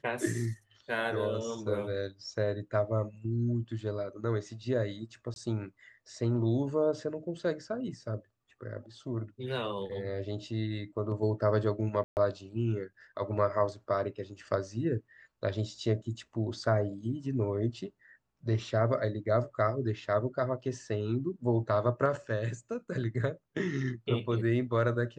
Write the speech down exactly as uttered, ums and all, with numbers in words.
Cas- Nossa, Caramba. velho, sério, tava muito gelado. Não, esse dia aí, tipo assim, sem luva você não consegue sair, sabe? Tipo, é absurdo. Não. É, a gente, quando voltava de alguma baladinha, alguma house party que a gente fazia, a gente tinha que, tipo, sair de noite, deixava, aí ligava o carro, deixava o carro aquecendo, voltava pra festa, tá ligado? Pra poder ir embora